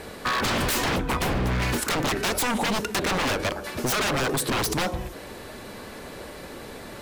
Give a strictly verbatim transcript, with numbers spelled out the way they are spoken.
В комплектацию входит эконометр, зарядное устройство,